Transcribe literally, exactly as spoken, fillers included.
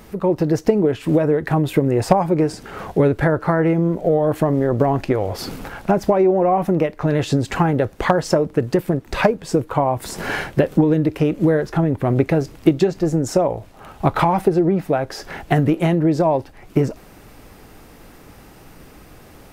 difficult to distinguish whether it comes from the esophagus or the pericardium or from your bronchioles. That's why you won't often get clinicians trying to parse out the different types of coughs that will indicate where it's coming from, because it just isn't so. A cough is a reflex, and the end result is